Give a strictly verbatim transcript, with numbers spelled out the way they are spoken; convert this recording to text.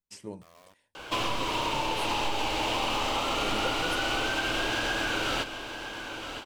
برشلونة.